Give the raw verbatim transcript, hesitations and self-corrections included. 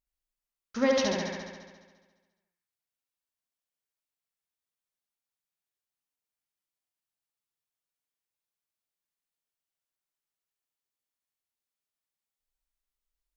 Gritter.